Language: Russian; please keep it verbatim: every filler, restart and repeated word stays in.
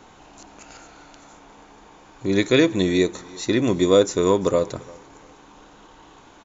великолепный век селим убивает своего брата